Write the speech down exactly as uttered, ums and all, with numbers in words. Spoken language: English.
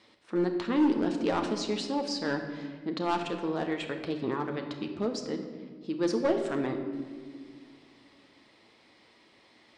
From the time you left the office yourself, sir, until after the letters were taken out of it to be posted, he was away from it.